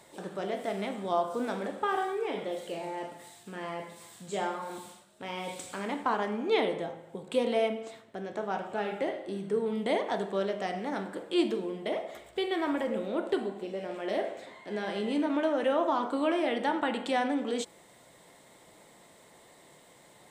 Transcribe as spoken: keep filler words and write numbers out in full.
അതുപോലെ തന്നെ വാക്കും നമ്മൾ പറഞ്ഞെഴുതുക. ക്യാബ്, മാപ്പ്, ജാം, മാറ്റ്, അങ്ങനെ പറഞ്ഞെഴുതുക. ഓക്കെ അല്ലേ? അപ്പം ഇന്നത്തെ വർക്കായിട്ട് ഇതും ഉണ്ട്, അതുപോലെ തന്നെ നമുക്ക് ഇതും ഉണ്ട്. പിന്നെ നമ്മുടെ നോട്ട് ബുക്കിൽ നമ്മൾ ഇനി നമ്മൾ ഓരോ വാക്കുകൾ എഴുതാൻ പഠിക്കുകയെന്ന് ഇംഗ്ലീഷ്